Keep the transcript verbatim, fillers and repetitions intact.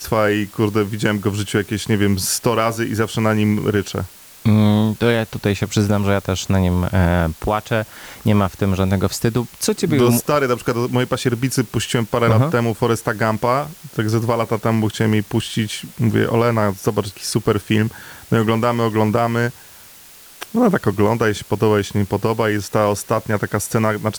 i kurde, widziałem go w życiu jakieś, nie wiem, sto razy i zawsze na nim ryczę. To ja tutaj się przyznam, że ja też na nim e, płaczę. Nie ma w tym żadnego wstydu. Co ciebie... Do stary, na przykład do mojej pasierbicy puściłem parę Aha. lat temu Foresta Gumpa. Tak ze dwa lata temu chciałem jej puścić. Mówię, Olena, zobacz, jaki super film. No i oglądamy, oglądamy. Ona tak ogląda, jej się podoba, jej się nie podoba. I jest ta ostatnia taka scena, znaczy